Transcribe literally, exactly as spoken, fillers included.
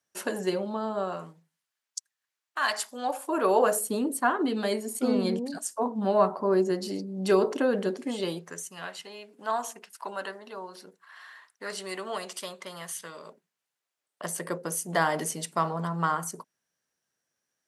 fazer uma ah, tipo um ofurô, assim, sabe, mas assim, ele Uhum. transformou a coisa de de outro de outro jeito, assim, eu achei, nossa, que ficou maravilhoso. Eu admiro muito quem tem essa essa capacidade, assim, de pôr a mão na massa.